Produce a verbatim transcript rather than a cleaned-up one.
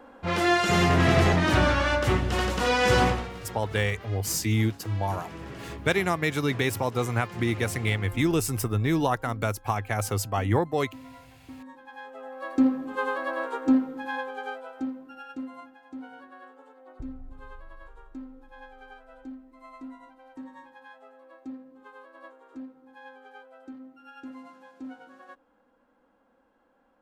Baseball day, and we'll see you tomorrow. Betting on Major League Baseball doesn't have to be a guessing game if you listen to the new Locked On Bets podcast hosted by your boy.